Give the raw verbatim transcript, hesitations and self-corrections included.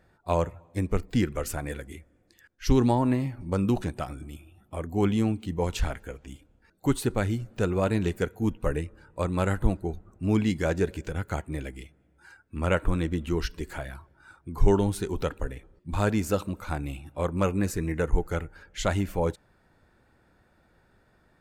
اور ان پر تیر برسانے لگے۔ شورماؤں نے بندوقیں تان لیں اور گولیوں کی بوچھار کر دی۔ کچھ سپاہی تلواریں لے کر کود پڑے اور مراٹھوں کو مولی گاجر کی طرح کاٹنے لگے۔ مراٹھوں نے بھی جوش دکھایا، گھوڑوں سے اتر پڑے، بھاری زخم کھانے اور مرنے سے نڈر ہو کر شاہی فوج